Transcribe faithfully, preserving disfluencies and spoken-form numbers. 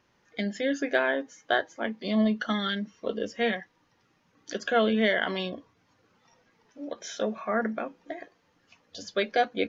And seriously, guys, that's like the only con for this hair. It's curly hair. I mean, what's so hard about that? Just wake up. You